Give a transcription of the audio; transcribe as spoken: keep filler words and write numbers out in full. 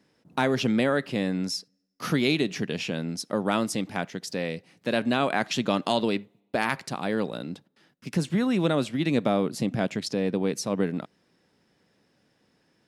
Irish Americans created traditions around Saint Patrick's Day that have now actually gone all the way back to Ireland. Because really, when I was reading about Saint Patrick's Day, the way it's celebrated in